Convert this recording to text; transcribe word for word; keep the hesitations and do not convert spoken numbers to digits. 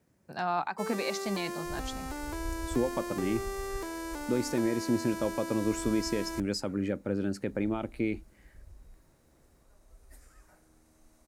uh, ako keby ešte nejednoznačný. Sú opatrní. Do istej miery si myslím, že tá opatrnosť už súvisí aj s tým, že sa blížia prezidentské primárky.